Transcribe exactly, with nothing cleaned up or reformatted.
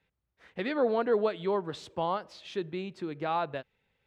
Have you ever wondered what your response should be to a God that